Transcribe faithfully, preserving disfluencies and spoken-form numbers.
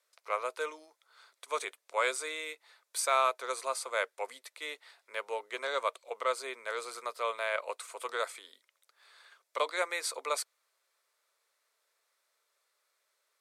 skladatelů, tvořit poezii, psát rozhlasové povídky nebo generovat obrazy nerozeznatelné od fotografií. Programy z oblasti